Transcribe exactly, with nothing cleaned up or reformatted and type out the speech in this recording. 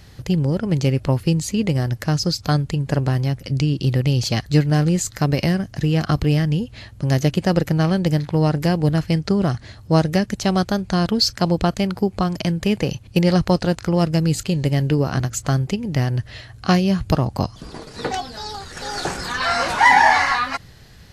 Timur menjadi provinsi dengan kasus stunting terbanyak di Indonesia. Jurnalis K B R Ria Apriani mengajak kita berkenalan dengan keluarga Bonaventura, warga Kecamatan Tarus, Kabupaten Kupang, N T T. Inilah potret keluarga miskin dengan dua anak stunting dan ayah perokok.